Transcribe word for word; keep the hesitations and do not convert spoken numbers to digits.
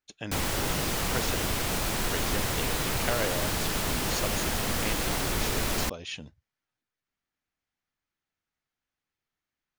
and precedent for exempting eukaryotes from subsequent anti-British legislation.